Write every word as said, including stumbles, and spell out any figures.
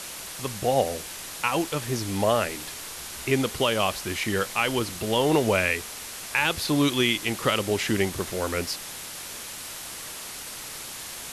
the ball out of his mind in the playoffs this year. I was blown away. Absolutely incredible shooting performance.